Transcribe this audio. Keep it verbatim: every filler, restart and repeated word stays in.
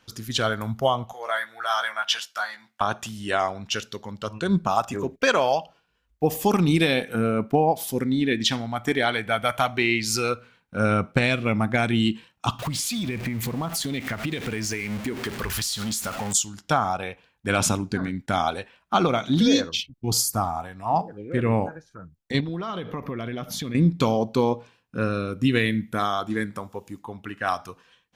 artificiale non può ancora emulare una certa empatia, un certo contatto empatico, sì. però può fornire, eh, può fornire diciamo, materiale da database eh, per magari acquisire più informazioni e capire per esempio che professionista consultare della salute mentale. Allora lì vero. ci può stare, no? Vero, però emulare proprio la relazione in toto eh, diventa, diventa un po' più complicato.